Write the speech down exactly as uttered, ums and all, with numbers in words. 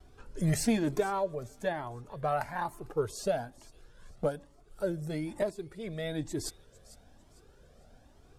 You see the Dow was down about a half a percent, but uh, the S and P managed to